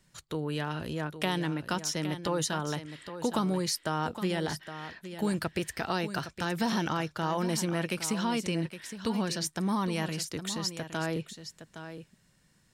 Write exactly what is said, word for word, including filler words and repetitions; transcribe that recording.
ja, ja käännämme katseemme toisaalle. Kuka muistaa vielä, kuinka pitkä aika tai vähän aikaa on esimerkiksi Haitin tuhoisasta maanjäristyksestä tai